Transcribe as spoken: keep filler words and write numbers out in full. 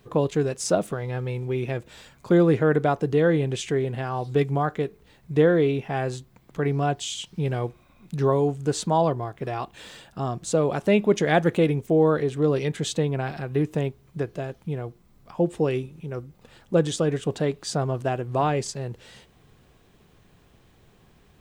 culture that's suffering. I mean, we have clearly heard about the dairy industry and how big market dairy has pretty much, you know, drove the smaller market out. Um, so I think what you're advocating for is really interesting, and I, I do think that that, you know, hopefully, you know, legislators will take some of that advice and